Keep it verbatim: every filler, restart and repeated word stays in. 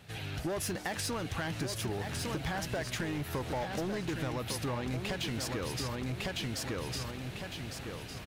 While it's an excellent practice tool, the pass-back training football only develops throwing and catching skills.